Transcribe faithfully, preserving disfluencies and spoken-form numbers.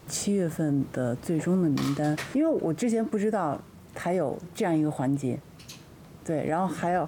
七月份的最终的名单，因为我之前不知道还有这样一个环节，对，然后还要